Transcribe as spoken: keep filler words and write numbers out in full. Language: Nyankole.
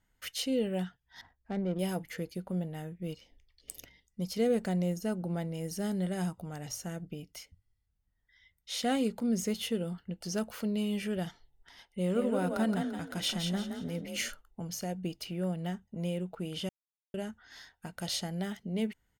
kukirira kandi eri aha bicweka ikumi na bibiri. Nikireebeka neeza kuguma neezaanira aha kumara sabiiti. Shaaha ikumi z'ekiro nituza kufuna enjura reero orwakana akashana n'ebicu omu sabiiti yoona n'erikwija akashana n'ebicu.